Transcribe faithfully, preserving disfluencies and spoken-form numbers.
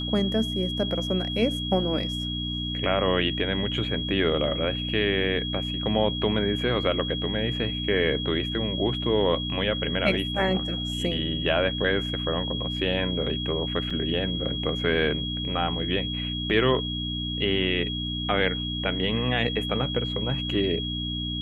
cuenta si esta persona es o no es. Claro, y tiene mucho sentido. La verdad es que así como tú me dices, o sea, lo que tú me dices es que tuviste un gusto muy a primera vista, ¿no? Exacto, sí. Y ya después se fueron conociendo y todo fue fluyendo, entonces nada, muy bien. Pero, eh, a ver, también hay- están las personas que